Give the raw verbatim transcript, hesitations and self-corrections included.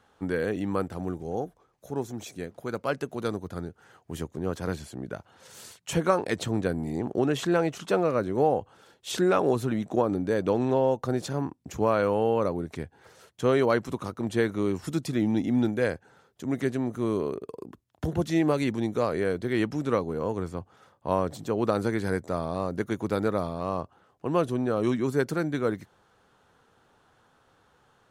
근데 입만 다물고 코로 숨쉬게 코에다 빨대 꽂아놓고 다녀오셨군요. 잘하셨습니다. 최강 애청자님, 오늘 신랑이 출장 가가지고 신랑 옷을 입고 왔는데 넉넉하니 참 좋아요 라고 이렇게. 저희 와이프도 가끔 제 그 후드티를 입는, 입는데 좀 이렇게 좀 그 펑퍼짐하게 입으니까 예 되게 예쁘더라고요. 그래서 아 진짜 옷 안 사게 잘했다. 내 거 입고 다녀라. 얼마나 좋냐. 요, 요새 트렌드가 이렇게